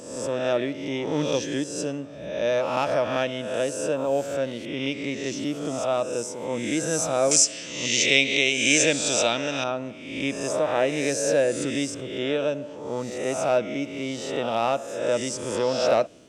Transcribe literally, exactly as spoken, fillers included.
so Leute unterstützen, äh, mache auch meine Interessen offen. Ich bin Mitglied des Stiftungsrates und Business House und ich denke, in diesem Zusammenhang gibt es doch einiges äh, zu diskutieren und deshalb bitte ich den Rat der Diskussion statt.